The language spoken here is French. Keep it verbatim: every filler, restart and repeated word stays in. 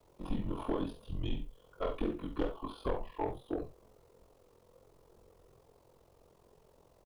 qu'il me faut estimer à quelque quatre cents chansons.